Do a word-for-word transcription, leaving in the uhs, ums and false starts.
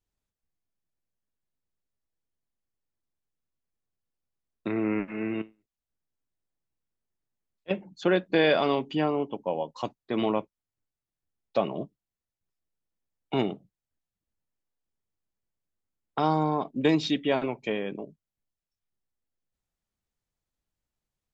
うーん。え、それって、あの、ピアノとかは買ってもらったの？うん。ああ、電子ピアノ系の。